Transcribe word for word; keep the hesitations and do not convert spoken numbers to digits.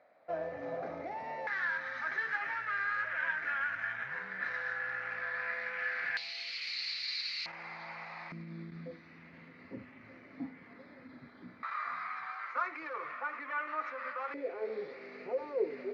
Thank you. Thank you very much, everybody. And, oh.